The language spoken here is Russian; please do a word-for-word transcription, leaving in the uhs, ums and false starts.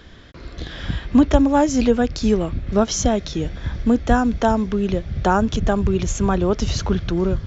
Мы там лазили в акила во всякие мы там там были танки там были самолеты физкультуры